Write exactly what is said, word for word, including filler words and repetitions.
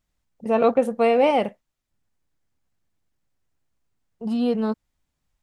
Es algo que se puede ver. Y no.